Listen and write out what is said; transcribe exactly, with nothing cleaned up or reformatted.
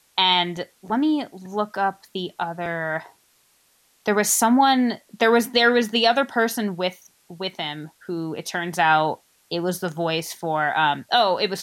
And let me look up the other. There was someone. There was there was the other person with with him who it turns out it was the voice for. Um, oh, it was